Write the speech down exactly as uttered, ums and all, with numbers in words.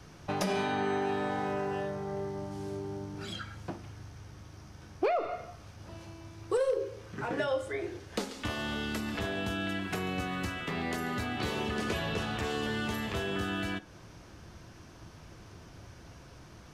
I'm no free.